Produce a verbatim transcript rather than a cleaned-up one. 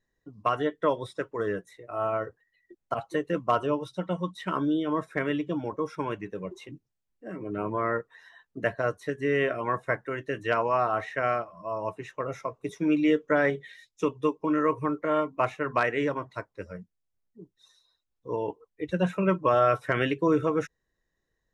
বাজে একটা অবস্থায় পড়ে যাচ্ছি। আর তার চাইতে বাজে অবস্থাটা হচ্ছে আমি আমার ফ্যামিলিকে মোটেও সময় দিতে পারছি না। হ্যাঁ, মানে আমার দেখা যাচ্ছে যে আমার ফ্যাক্টরিতে যাওয়া আসা, অফিস করা সবকিছু মিলিয়ে প্রায় চোদ্দ পনেরো ঘন্টা বাসার বাইরেই আমার থাকতে হয়। তো এটাতে আসলে ফ্যামিলিকে ওইভাবে